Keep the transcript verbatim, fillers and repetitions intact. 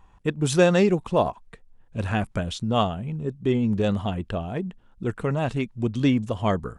It was then eight o'clock. At half past nine, it being then high tide, the Carnatic would leave the harbor.